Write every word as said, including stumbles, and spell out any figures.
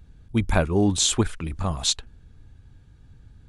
We paddled swiftly past.